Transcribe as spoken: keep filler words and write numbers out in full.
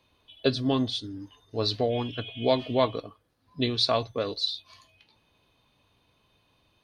Edmondson was born at Wagga Wagga, New South Wales.